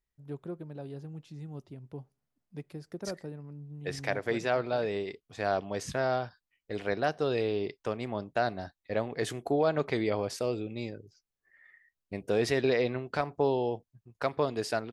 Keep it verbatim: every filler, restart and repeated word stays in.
Yo creo que me la vi hace muchísimo tiempo. ¿De qué es que trata? Yo no, ni, ni me Scarface acuerdo. habla de, o sea, muestra el relato de Tony Montana. Era un, es un cubano que viajó a Estados Unidos. Entonces él en un campo, un campo donde están